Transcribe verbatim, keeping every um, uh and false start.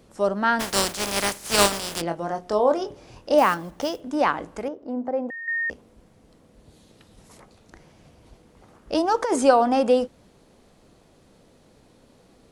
formando generazioni di lavoratori e anche di altri imprenditori. In occasione dei